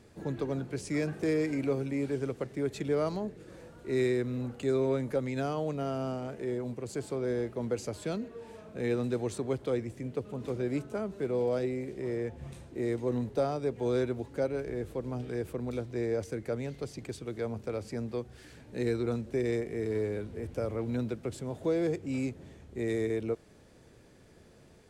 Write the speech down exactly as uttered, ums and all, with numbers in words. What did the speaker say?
Junto con el presidente y los líderes de los partidos Chile Vamos, eh, quedó encaminado una, eh, un proceso de conversación, eh, donde por supuesto hay distintos puntos de vista, pero hay eh, eh, voluntad de poder buscar eh, formas de fórmulas de acercamiento, así que eso es lo que vamos a estar haciendo eh, durante eh, esta reunión del próximo jueves y eh, lo